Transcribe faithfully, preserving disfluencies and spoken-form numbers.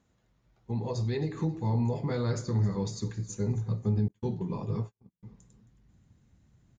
Um aus wenig Hubraum noch mehr Leistung herauszukitzeln, hat man den Turbolader erfunden.